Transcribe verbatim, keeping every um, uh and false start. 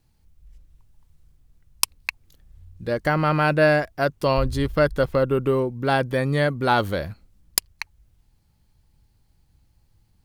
Ɖeka mama ɖe etɔ̃ dzi ƒe teƒeɖoɖo blaade nye blaeve.